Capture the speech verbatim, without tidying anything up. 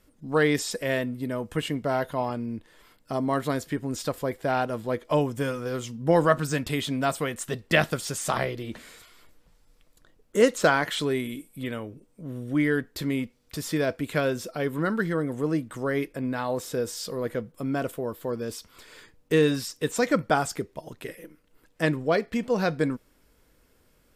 race and, you know, pushing back on uh, marginalized people and stuff like that of like, oh, the, there's more representation. That's why it's the death of society. It's actually, you know, weird to me to see that, because I remember hearing a really great analysis or like a, a metaphor for this is it's like a basketball game, and white people have been